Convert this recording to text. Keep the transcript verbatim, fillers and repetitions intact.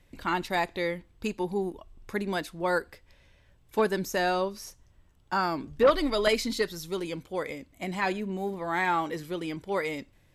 contractor, people who pretty much work for themselves. Um, building relationships is really important, and how you move around is really important.